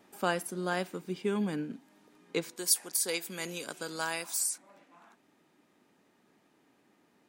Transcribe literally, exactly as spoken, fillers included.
sacrifice the life of a human if this would save many other lives.